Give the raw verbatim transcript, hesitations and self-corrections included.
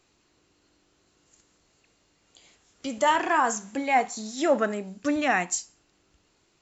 пидарас блядь ебаный блядь